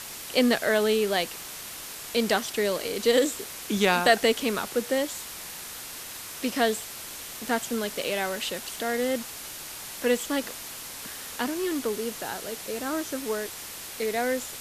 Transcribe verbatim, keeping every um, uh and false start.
in the early, like, industrial ages yeah. that they came up with this. Because that's when, like, the eight-hour shift started. But it's like, I don't even believe that. Like, eight hours of work, eight hours